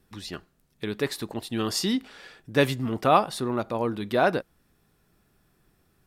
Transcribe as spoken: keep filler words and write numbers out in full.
Jébusien. Et le texte continue ainsi. David monta, selon la parole de Gad,